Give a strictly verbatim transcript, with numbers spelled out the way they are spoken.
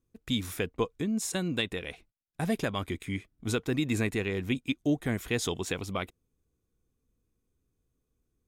puis vous ne faites pas une scène d'intérêt. Avec la Banque Q, vous obtenez des intérêts élevés et aucun frais sur vos services bancaires.